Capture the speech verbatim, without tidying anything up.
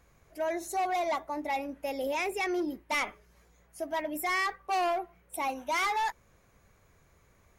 Control sobre la contrainteligencia militar, supervisada por Salgado.